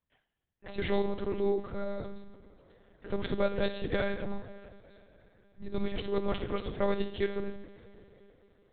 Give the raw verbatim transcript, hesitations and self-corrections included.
тяжелого духа, потому чтобы отдать себя этому. Не думайте, что вы можете просто проводить